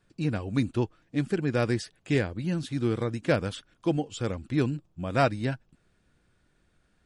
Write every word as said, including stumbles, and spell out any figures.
y en aumento enfermedades que habían sido erradicadas como sarampión, malaria,